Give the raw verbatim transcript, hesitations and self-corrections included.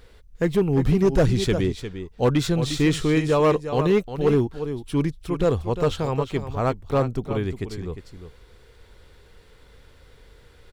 একজন অভিনেতা হিসেবে অডিশন শেষ হয়ে যাওয়ার অনেক পরেও চরিত্রটার হতাশা আমাকে ভারাক্রান্ত করে রেখেছিল।